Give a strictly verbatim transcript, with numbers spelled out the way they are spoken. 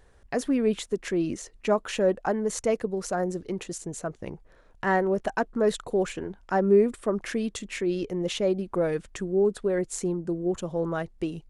As we reached the trees, Jock showed unmistakable signs of interest in something, and with the utmost caution, I moved from tree to tree in the shady grove towards where it seemed the waterhole might be.